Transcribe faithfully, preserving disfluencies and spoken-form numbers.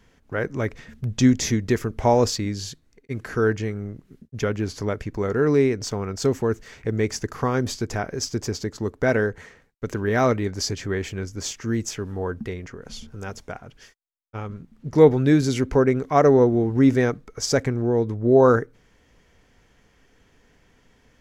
right? Like due to different policies encouraging judges to let people out early and so on and so forth, it makes the crime stati- statistics look better. But the reality of the situation is the streets are more dangerous, and that's bad. Um, Global News is reporting Ottawa will revamp a Second World War